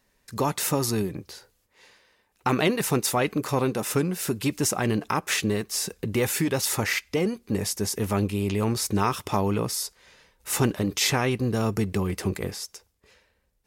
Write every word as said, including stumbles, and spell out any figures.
Gott versöhnt. Am Ende von zweiten Korinther fünf gibt es einen Abschnitt, der für das Verständnis des Evangeliums nach Paulus von entscheidender Bedeutung ist.